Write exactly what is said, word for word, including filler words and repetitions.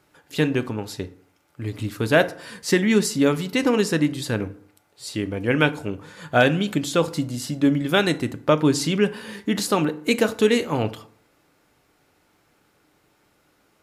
viennent de commencer. Le glyphosate s'est lui aussi invité dans les allées du salon. Si Emmanuel Macron a admis qu'une sortie d'ici deux mille vingt n'était pas possible, il semble écartelé entre